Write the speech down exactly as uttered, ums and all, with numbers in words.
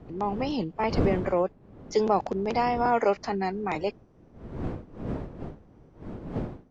มองไม่เห็นป้ายทะเบียนรถจึงบอกคุณไม่ได้ว่ารถคันนั้นหมายเลข